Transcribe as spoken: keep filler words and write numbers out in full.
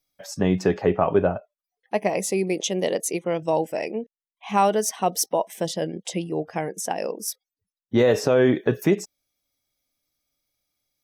need to keep up with that. Okay, so you mentioned that it's ever evolving. How does HubSpot fit into your current sales? Yeah, so it fits